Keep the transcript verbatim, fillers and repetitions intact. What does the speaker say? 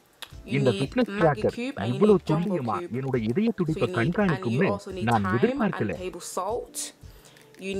இந்த fitness tracker இவ்வளவு துல்லியமா என்னோட இதய துடிப்பை கண்காணிக்கும்னு நான் எதிர்பார்க்கல. You